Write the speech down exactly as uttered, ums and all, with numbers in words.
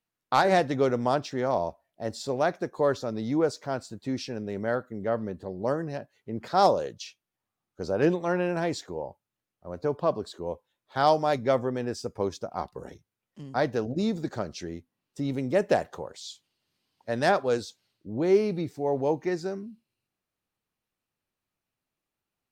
I had to go to Montreal and select a course on the U S Constitution and the American government to learn how, in college, because I didn't learn it in high school. I went to a public school, how my government is supposed to operate. Mm. I had to leave the country to even get that course. And that was way before wokeism.